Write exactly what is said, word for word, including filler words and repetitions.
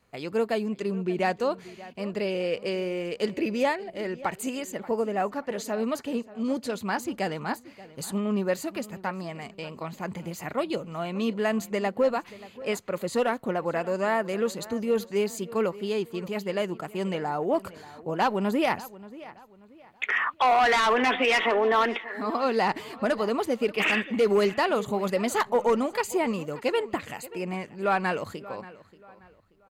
Yo creo que hay un triunvirato entre eh, el Trivial, el Parchís, el juego de la oca, pero sabemos que hay muchos más y que además es un universo que está también en constante desarrollo. Noemí Blans de la Cueva es profesora, colaboradora de los estudios de Psicología y Ciencias de la Educación de la U O C. Hola, buenos días. Hola, buenos días, Egunon. Hola. Bueno, ¿podemos decir que están de vuelta los juegos de mesa o, o nunca se han ido? ¿Qué ventajas tiene lo analógico?